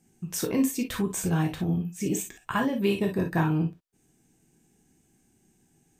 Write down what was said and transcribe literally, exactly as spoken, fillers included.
zur Institutsleitung. Sie ist alle Wege gegangen.